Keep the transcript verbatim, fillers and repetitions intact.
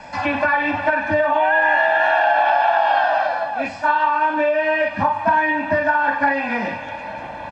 की तारीफ करते हो, इसका हम एक हफ्ता इंतजार करेंगे।